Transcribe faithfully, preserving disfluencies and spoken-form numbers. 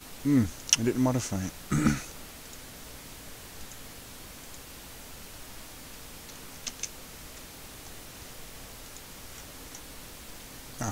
Hmm, I didn't modify it.